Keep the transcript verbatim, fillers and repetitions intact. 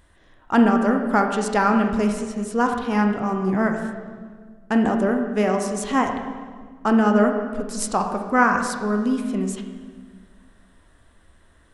Another crouches down and places his left hand on the earth. Another veils his head. Another puts a stalk of grass or a leaf in his hand.